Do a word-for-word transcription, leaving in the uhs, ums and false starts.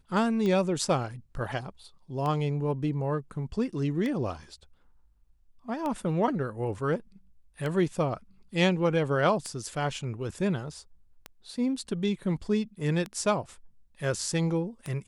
On the other side, perhaps, longing will be more completely realized. I often wonder over it. Every thought, and whatever else is fashioned within us, seems to be complete in itself, as single and